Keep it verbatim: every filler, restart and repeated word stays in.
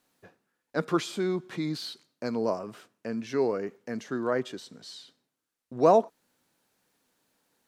and pursue peace and love and joy and true righteousness. Welcome